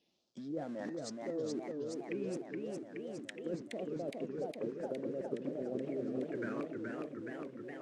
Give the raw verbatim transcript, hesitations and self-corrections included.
Yeah, man. Yeah, man. So, so, let's talk about the stuff that people want to hear the most about, about, about, about.